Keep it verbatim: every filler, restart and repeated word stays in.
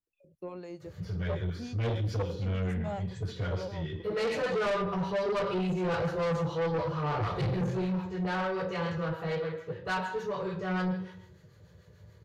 to make, make themselves known into the stratosphere. It makes our job a whole lot easier as well as a whole lot harder because we have to narrow it down to our favourites, but that's just what we've done.